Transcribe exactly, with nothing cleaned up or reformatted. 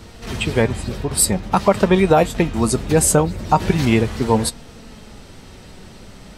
se tiverem cem por cento. A quarta habilidade tem duas ampliações. A primeira que vamos